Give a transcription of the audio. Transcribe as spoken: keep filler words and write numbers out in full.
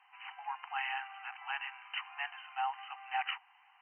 Floor plans that let in tremendous amounts of natural